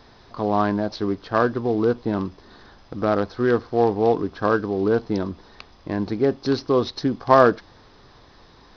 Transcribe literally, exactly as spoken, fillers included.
alkaline. That's a rechargeable lithium, about a three or four volt rechargeable lithium. And to get just those two parts,